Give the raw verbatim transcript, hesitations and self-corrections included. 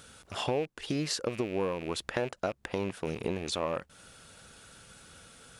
The whole peace of the world was pent up painfully in his heart.